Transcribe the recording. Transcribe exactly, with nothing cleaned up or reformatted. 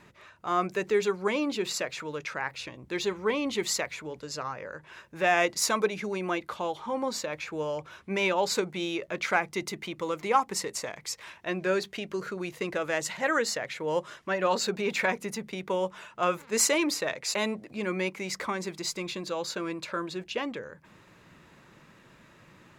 Um, that there's a range of sexual attraction, there's a range of sexual desire, that somebody who we might call homosexual may also be attracted to people of the opposite sex. And those people who we think of as heterosexual might also be attracted to people of the same sex, and, you know, make these kinds of distinctions also in terms of gender.